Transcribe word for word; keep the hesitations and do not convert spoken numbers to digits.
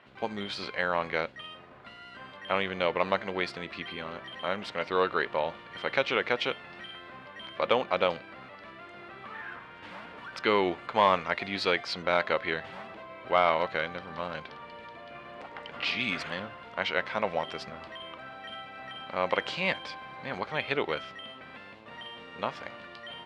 What moves does Aeron get? I don't even know, but I'm not going to waste any P P on it. I'm just going to throw a Great Ball. If I catch it, I catch it. If I don't, I don't. Let's go. Come on, I could use like some backup here. Wow, okay, never mind. Jeez, man. Actually, I kind of want this now. Uh, but I can't. Man, what can I hit it with? Nothing.